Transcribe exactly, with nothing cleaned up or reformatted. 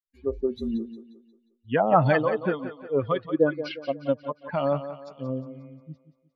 Ja, hi Leute, äh, heute wieder ein spannender Podcast. Ähm,